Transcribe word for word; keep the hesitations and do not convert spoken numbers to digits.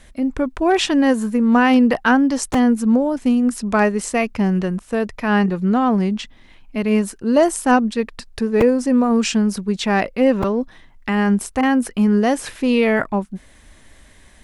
In proportion as the mind understands more things by the second and third kind of knowledge, it is less subject to those emotions which are evil and stands in less fear of